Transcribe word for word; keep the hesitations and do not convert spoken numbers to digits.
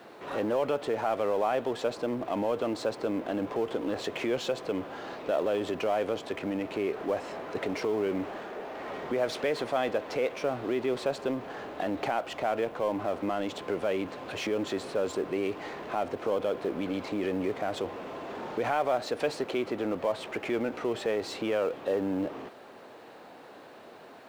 In order to have a reliable system, a modern system, and importantly a secure system that allows the drivers to communicate with the control room, we have specified a TETRA radio system, and CAPS Carriacom have managed to provide assurances to us that they have the product that we need here in Newcastle. We have a sophisticated and robust procurement process here in